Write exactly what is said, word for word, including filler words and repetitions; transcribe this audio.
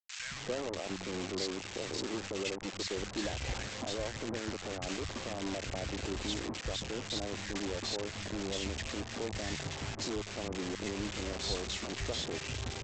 Several untrained blades were used for verification pilots. I was also learned the Kayali from my participating instructors when I was in the Air Force and the Air Force program with some of the Indonesian Air Force instructors.